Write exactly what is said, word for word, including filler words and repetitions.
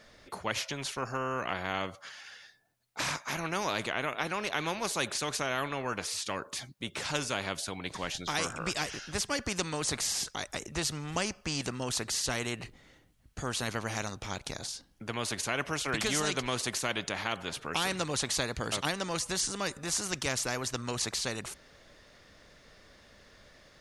questions for her. I have, I don't know. Like, I don't, I don't, I'm almost like so excited. I don't know where to start because I have so many questions for I, her. I, this might be the most, ex- I, I, this might be the most excited person I've ever had on the podcast. The most excited person, or because, you are like, the most excited to have this person? I am the most excited person. Okay. I'm the most, this is my, this is the guest that I was the most excited for.